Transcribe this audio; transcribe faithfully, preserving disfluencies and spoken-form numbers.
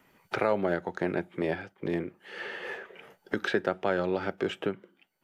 traumaja kokeneet miehet, niin yksi tapa, jolla he pystyvät